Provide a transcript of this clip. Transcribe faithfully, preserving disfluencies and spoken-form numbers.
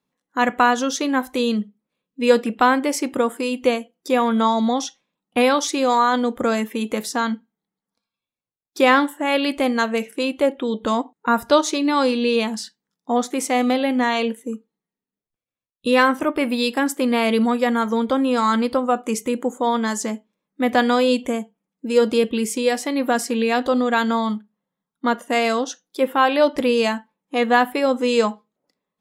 αρπάζουσιν αυτήν, διότι πάντες οι προφήτε και ο νόμος έως Ιωάννου προεφήτευσαν. Και αν θέλετε να δεχθείτε τούτο, αυτός είναι ο Ηλίας, ώστις έμελε να έλθει. Οι άνθρωποι βγήκαν στην έρημο για να δουν τον Ιωάννη τον βαπτιστή που φώναζε «Μετανοείτε, διότι επλησίασεν η βασιλεία των ουρανών». Ματθαίος, κεφάλαιο τρία, εδάφιο δύο.